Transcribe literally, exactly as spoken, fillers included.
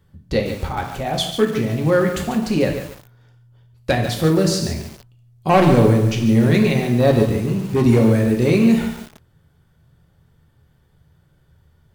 Day podcast for January twentieth. Thanks for listening. Audio engineering and editing, video editing,